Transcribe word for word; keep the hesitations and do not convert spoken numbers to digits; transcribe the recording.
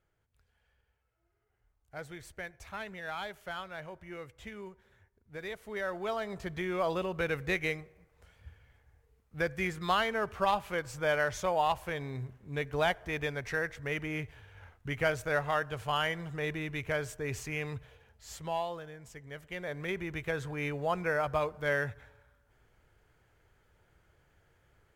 As we've spent time here, I've found, I hope you have too, that if we are willing to do a little bit of digging, that these minor prophets that are so often neglected in the church, maybe because they're hard to find, maybe because they seem small and insignificant, and maybe because we wonder about their